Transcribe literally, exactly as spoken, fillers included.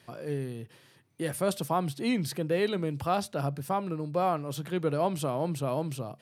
Øh, ja, først og fremmest en skandale med en præst, der har befamlet nogle børn, og så griber det om sig og om sig og om sig.